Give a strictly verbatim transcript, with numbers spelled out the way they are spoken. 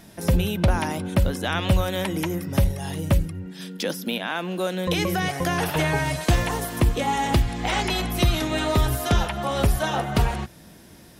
Pass me by, cause I'm gonna live my life. Trust me, I'm gonna live if my life. If I cast there, I cast, yeah. Anything we want, up, up.